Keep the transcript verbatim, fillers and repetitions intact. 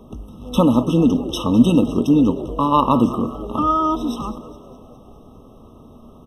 唱的还不是那种常见的歌，就那种啊啊啊的歌啊。啊是啥歌？